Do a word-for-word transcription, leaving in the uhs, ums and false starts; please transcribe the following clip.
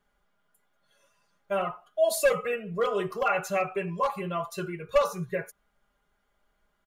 And I've also been really glad to have been lucky enough to be the person who gets